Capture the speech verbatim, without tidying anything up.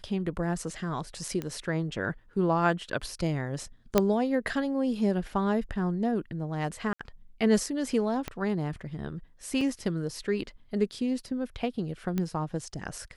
came to Brass's house to see the stranger, who lodged upstairs, the lawyer cunningly hid a five-pound note in the lad's hat, and as soon as he left, ran after him, seized him in the street, and accused him of taking it from his office desk.